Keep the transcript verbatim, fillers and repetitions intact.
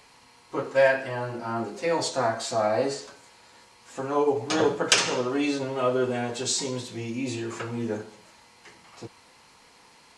put that in on the tailstock size for no real particular reason other than it just seems to be easier for me to, to